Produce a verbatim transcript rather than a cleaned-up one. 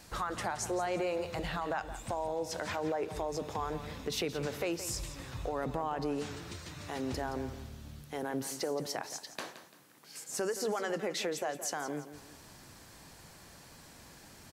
contrast lighting and how that falls, or how light falls upon the shape of a face or a body, and, um, and I'm still obsessed. So this is one of the pictures that's um,